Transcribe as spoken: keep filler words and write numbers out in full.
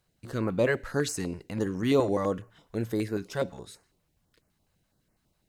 become a better person in the real world when faced with troubles.